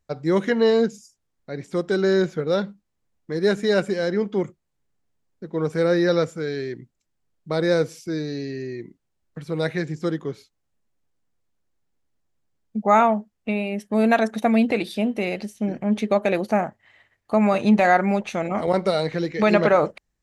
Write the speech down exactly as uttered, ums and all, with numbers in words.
a Diógenes, Aristóteles, ¿verdad? Me iría así, así, haría un tour de conocer ahí a las eh, varias eh, personajes históricos. Wow, es muy una respuesta muy inteligente. Eres un, Sí. un chico que le gusta como indagar mucho, ¿no? Aguanta, Angélica. Bueno, Ima- pero